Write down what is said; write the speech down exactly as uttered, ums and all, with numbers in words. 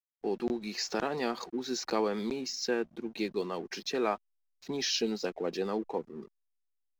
Po długich staraniach uzyskałem miejsce drugiego nauczyciela w niższym zakładzie naukowym.